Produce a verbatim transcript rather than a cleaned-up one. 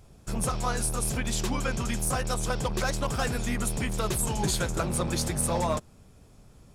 Sag mal, ist das für dich cool, wenn du die Zeit hast? Schreib doch gleich noch einen Liebesbrief dazu. Ich werd langsam richtig sauer.